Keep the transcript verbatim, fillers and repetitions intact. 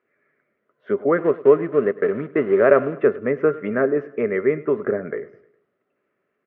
Su juego sólido le permite llegar a muchas mesas finales en eventos grandes.